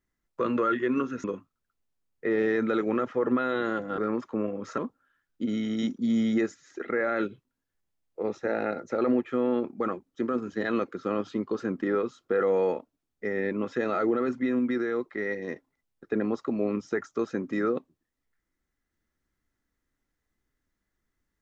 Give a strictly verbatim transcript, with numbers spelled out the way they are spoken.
Cuando alguien nos está eh, de alguna forma vemos como sano y, y es real. O sea, se habla mucho, bueno, siempre nos enseñan lo que son los cinco sentidos, pero eh, no sé, alguna vez vi un video que tenemos como un sexto sentido.